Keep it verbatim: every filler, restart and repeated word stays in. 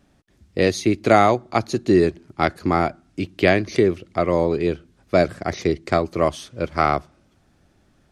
Es i draw at y dyn ac mae ugain llyfr ar ôl i'r ferch allu cael dros yr haf.